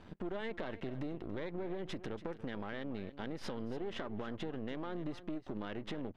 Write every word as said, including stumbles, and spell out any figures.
पुराय कारकिर्दींत वेगवेगळ्या चित्रपट नेमाळ्यांनी आनी सौंदर्य शाबवांचेर नेमान दिसपी कुमारीचे मुखार